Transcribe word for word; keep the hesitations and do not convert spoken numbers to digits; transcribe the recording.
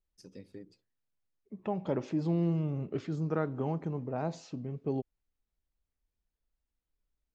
Você tem feito? Então, cara, eu fiz um. Eu fiz um dragão aqui no braço, subindo pelo